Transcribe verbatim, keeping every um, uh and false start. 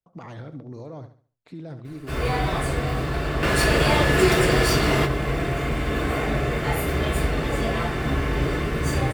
Bài hết một nửa rồi. Khi làm cái gì cũng